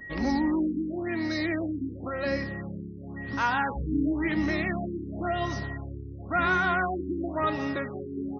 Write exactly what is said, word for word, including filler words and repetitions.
Him in place, I see him in miracles, signs and wonders,